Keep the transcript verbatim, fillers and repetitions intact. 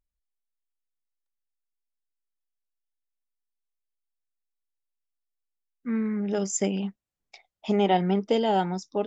Mm, lo sé. Generalmente la damos por